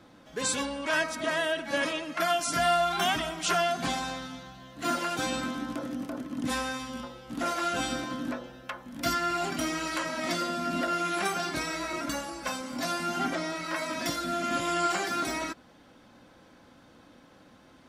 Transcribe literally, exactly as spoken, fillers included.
به صورت گرد در این پس من امشب